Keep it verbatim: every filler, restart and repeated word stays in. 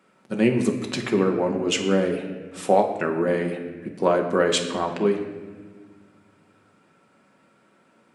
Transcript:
The name of the particular one was Ray. Faulkner Ray, replied Bryce promptly.